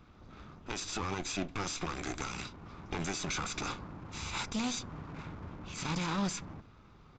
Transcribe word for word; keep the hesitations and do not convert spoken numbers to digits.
ist zu Alexei Passmann gegangen, dem Wissenschaftler. Wirklich? Wie sah der aus?